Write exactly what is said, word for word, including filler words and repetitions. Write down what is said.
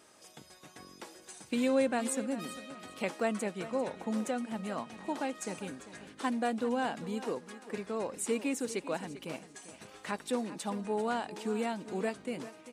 브이오에이 방송은 객관적이고 공정하며 포괄적인 한반도와 미국 그리고 세계 소식과 함께 각종 정보와 교양, 오락 등